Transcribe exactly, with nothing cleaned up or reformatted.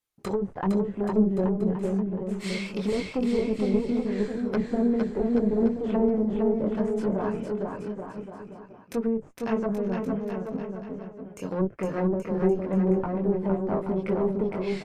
Brust angeschlagen werden. Ich möchte hier bedenken und dann mit einem Brustschleifen etwas zu sagen. Du willst also beweisen, die rundgerannte Regelung, Augen fest auf mich gerichtet.